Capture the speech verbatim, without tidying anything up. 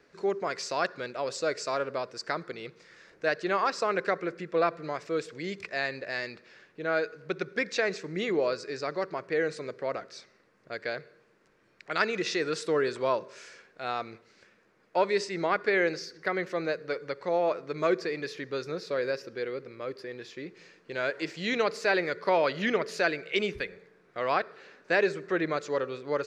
caught my excitement. I was so excited about this company that, you know, I signed a couple of people up in my first week, and, and you know, but the big change for me was, is I got my parents on the product, okay? And I need to share this story as well. Um, obviously, my parents, coming from that, the, the car, the motor industry business, sorry, that's the better word, the motor industry, you know, if you're not selling a car, you're not selling anything, all right? That is pretty much what it was, what